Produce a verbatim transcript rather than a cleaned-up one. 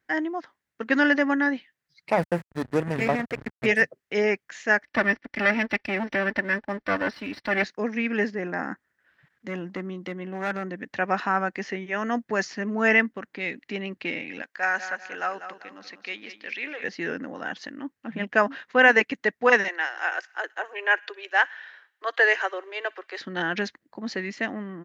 Ah, ni modo, porque no le debo a nadie. Claro, duerme en Hay gente que pierde, exactamente, porque la gente que últimamente me han contado así historias horribles de la del de mi de mi lugar donde trabajaba, qué sé yo, ¿no? Pues se mueren porque tienen que la casa, que el auto, que no sé qué, y es terrible y ha sido de no darse, ¿no? Al fin y al cabo, fuera de que te pueden a a arruinar tu vida, no te deja dormir, ¿no? Porque es una res ¿cómo se dice? Un